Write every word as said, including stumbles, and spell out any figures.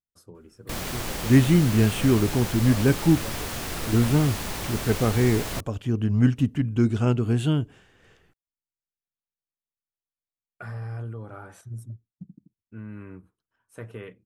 désigne bien sûr le contenu de la coupe, le vin, qui est préparé à partir d'une multitude de grains de raisin. Eh, allora, s s mhmm, sai che